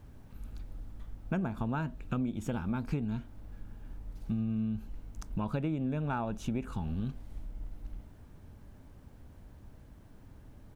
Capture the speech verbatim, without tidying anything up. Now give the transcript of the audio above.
นั่นหมายความว่าเรามีอิสระมากขึ้นนะหมอเคยได้ยินเรื่องราวชีวิตของ